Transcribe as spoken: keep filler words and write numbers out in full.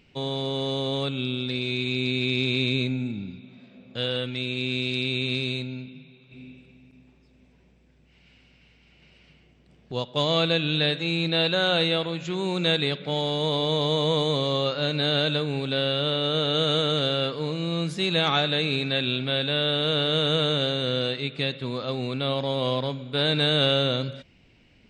آمين. وقال الذين لا يرجون لقاءنا لولا أنزل علينا الملائكة أو نرى ربنا